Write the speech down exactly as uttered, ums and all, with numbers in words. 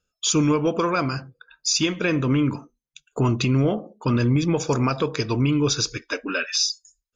Su nuevo programa, Siempre en Domingo, continuó con el mismo formato que Domingos Espectaculares.